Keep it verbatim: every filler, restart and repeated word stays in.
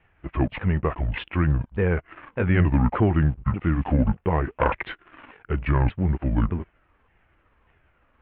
The folks coming back on the string there at the end of the recording, beautifully recorded by Act, a Jones wonderful label.